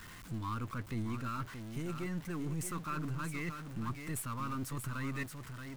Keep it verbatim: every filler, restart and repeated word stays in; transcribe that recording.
ಮಾರುಕಟ್ಟೆ ಈಗ ಹೇಗೆ ಅಂತಲೇ ಊಹಿಸೋಕಾಗದ ಹಾಗೆ ಮತ್ತೆ ಸವಾಲು ಅನ್ಸೋ ಥರ ಇದೆ.